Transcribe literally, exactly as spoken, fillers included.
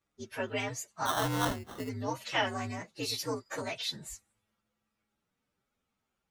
The programs are among the North Carolina Digital Collections.